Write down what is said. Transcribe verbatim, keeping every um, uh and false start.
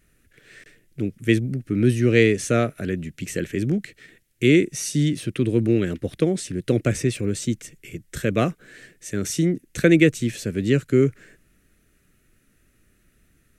Donc Facebook peut mesurer ça à l'aide du pixel Facebook. Et si ce taux de rebond est important, si le temps passé sur le site est très bas, c'est un signe très négatif. Ça veut dire que